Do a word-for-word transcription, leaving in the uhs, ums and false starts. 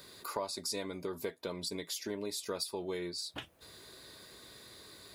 cross-examine their victims in extremely stressful ways.